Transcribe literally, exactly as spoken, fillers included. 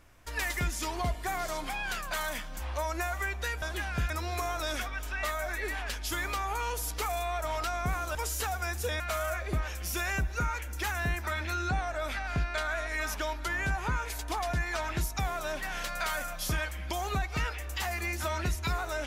Niggas who I got them, ay, on everything, and I'm wildin', ay, treat my whole squad on a island for seventeen, ay, Ziploc gang, bring the ladder, ay, it's gon' be a house party on this island, ay, shit boom like M eighties on this island.